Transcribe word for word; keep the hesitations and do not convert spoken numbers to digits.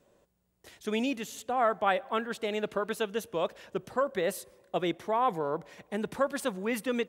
So we need to start by understanding the purpose of this book, the purpose of a proverb, and the purpose of wisdom